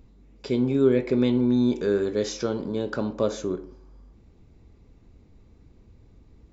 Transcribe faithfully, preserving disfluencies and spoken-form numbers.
Can YOU recommend Me A Restaurant near Kempas Road